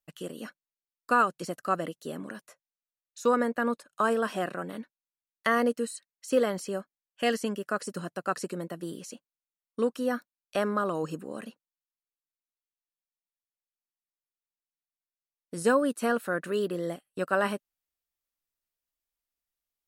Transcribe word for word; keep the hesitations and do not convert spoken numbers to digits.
kirja. Kaoottiset kaverikiemurat. Suomentanut Aila Herronen. Äänitys Silensio, Helsinki kaksituhattakaksikymmentäviisi. Lukija Emma Louhivuori. Zoe Telford Reedille, joka lähetti